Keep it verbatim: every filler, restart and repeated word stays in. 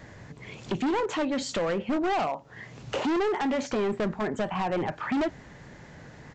If you don't tell your story, who will? Cannon understands the importance of having a primitive